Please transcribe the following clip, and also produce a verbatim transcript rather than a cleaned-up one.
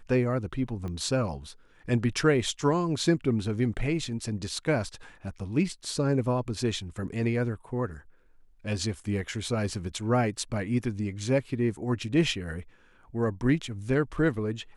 they are the people themselves, and betray strong symptoms of impatience and disgust at the least sign of opposition from any other quarter, as if the exercise of its rights by either the executive or judiciary were a breach of their privilege